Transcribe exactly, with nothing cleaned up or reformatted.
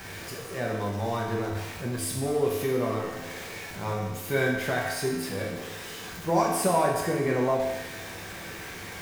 out of my mind, and, a, and the smaller field on a um, firm track suits her. Right side's going to get a lot